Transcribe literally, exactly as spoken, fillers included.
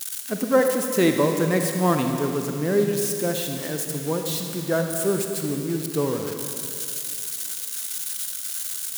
At the breakfast table the next morning there was a merry discussion as to what should be done first to amuse Dora.